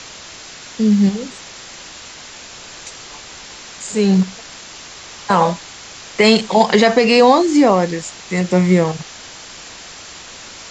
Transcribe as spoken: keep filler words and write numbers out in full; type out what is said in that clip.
Uhum. Sim. Não. Tem, on- já peguei onze horas dentro do avião.